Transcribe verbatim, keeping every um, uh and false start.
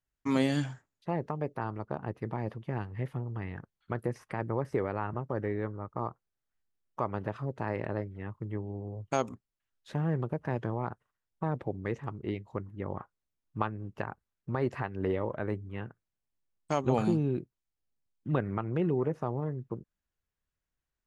ทำไมอ่ะใช่ต้องไปตามแล้วก็อธิบายทุกอย่างให้ฟังใหม่อ่ะมันจะกลายเป็นว่าเสียเวลามากกว่าเดิมแล้วก็กว่ามันจะเข้าใจอะไรอย่างเงี้ยคุณยูครับใช่มันก็กลายเป็นว่าถ้าผมไม่ทำเองคนเดียวอ่ะมันจะไม่ทันแล้วอะไรอย่างเงี้ยครับผมแล้วคือเหมือนมันไม่รู้ด้วยซ้ำว่ามัน